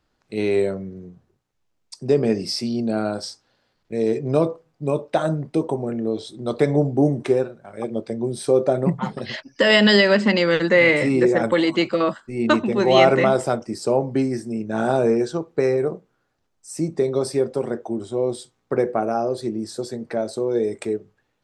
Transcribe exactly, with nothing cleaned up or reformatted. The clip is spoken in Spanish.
eh, de medicinas, eh, no, no tanto como en los, no tengo un búnker, a ver, no tengo un sótano, Todavía no llego a ese nivel de, de sí, ser a- político sí, ni tengo pudiente. armas anti-zombies ni nada de eso, pero sí tengo ciertos recursos preparados y listos en caso de que